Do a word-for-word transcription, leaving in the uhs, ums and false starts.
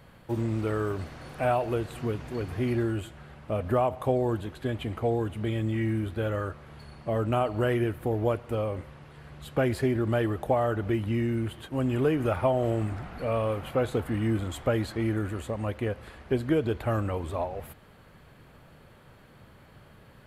Their outlets with, with heaters, uh, drop cords, extension cords being used that are, are not rated for what the space heater may require to be used. When you leave the home, uh, especially if you're using space heaters or something like that, it's good to turn those off.